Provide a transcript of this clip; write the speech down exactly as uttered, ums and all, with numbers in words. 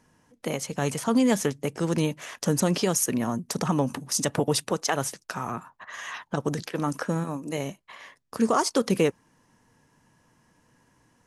때 제가 이제 성인이었을 때 그분이 전성기였으면 저도 한번 보- 진짜 보고 싶었지 않았을까라고 느낄 만큼, 네. 그리고 아직도 되게